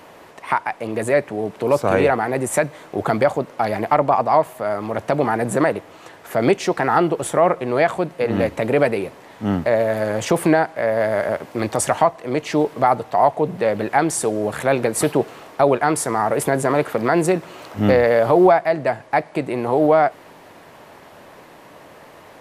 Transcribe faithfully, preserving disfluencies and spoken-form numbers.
حقق انجازات وبطولات صحيح. كبيره مع نادي السد، وكان بياخد يعني اربع اضعاف مرتبه مع نادي الزمالك. فميتشو كان عنده اصرار انه ياخد التجربه ديت. آه شفنا آه من تصريحات ميتشو بعد التعاقد بالامس وخلال جلسته اول امس مع رئيس نادي الزمالك في المنزل، آه هو قال ده، اكد ان هو